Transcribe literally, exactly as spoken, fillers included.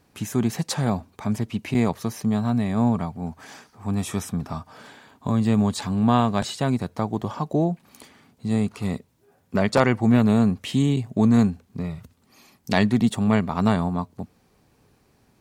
빗소리 세차요. 밤새 비 피해 없었으면 하네요. 라고 보내주셨습니다. 어, 이제 뭐 장마가 시작이 됐다고도 하고, 이제 이렇게 날짜를 보면은 비 오는, 네, 날들이 정말 많아요. 막 뭐